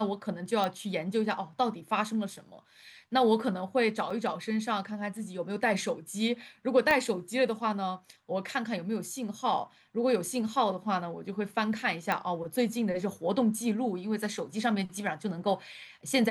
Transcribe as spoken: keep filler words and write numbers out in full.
我可能就要去研究一下，哦，到底发生了什么。那我可能会找一找身上，看看自己有没有带手机。如果带手机了的话呢，我看看有没有信号。如果有信号的话呢，我就会翻看一下哦，我最近的这活动记录，因为在手机上面基本上就能够现在